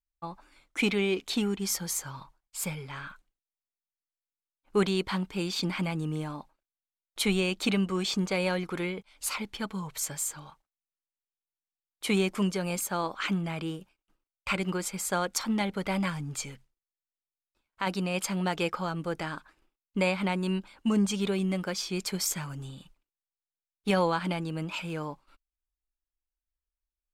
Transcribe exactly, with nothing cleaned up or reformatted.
귀를 기울이소서. 셀라. 우리 방패이신 하나님이여, 주의 기름 부으신 자의 얼굴을 살펴보옵소서. 주의 궁정에서 한 날이 다른 곳에서 첫날보다 나은즉, 악인의 장막의 거함보다 내 하나님 문지기로 있는 것이 좋사오니, 여호와 하나님은 해요